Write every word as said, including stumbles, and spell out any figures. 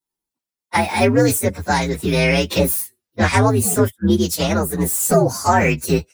I, I really sympathize with you there, right? Because you know, I have all these social media channels, and it's so hard to